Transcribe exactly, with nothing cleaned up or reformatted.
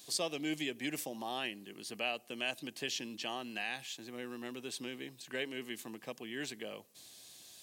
I saw the movie A Beautiful Mind. It was about the mathematician John Nash. Does anybody remember this movie? It's a great movie from a couple years ago.